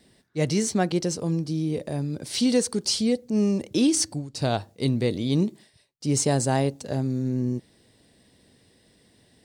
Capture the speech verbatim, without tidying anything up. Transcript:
Ja, dieses Mal geht es um die ähm, viel diskutierten E-Scooter in Berlin, die es ja seit ähm,